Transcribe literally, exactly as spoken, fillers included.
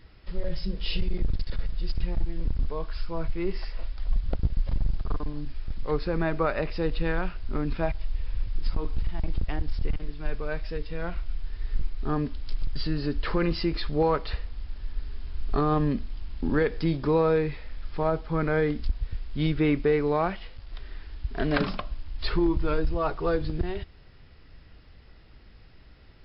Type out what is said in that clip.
fluorescent tubes, just came in a box like this. Um, also made by Exoterra, or in fact, this whole tank and stand is made by Exoterra. Um, this is a twenty-six watt um, ReptiGlow five point oh U V B light, and there's two of those light globes in there.